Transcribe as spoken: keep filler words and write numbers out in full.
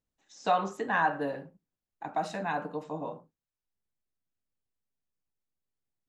Sou alucinada, apaixonada com forró.